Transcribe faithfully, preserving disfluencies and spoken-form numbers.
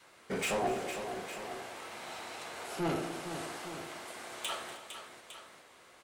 有trouble. Hmm.